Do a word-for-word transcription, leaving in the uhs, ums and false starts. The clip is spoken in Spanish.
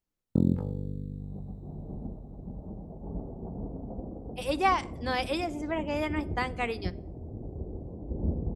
Ella, no, ella sí, pero que ella no es tan cariñosa.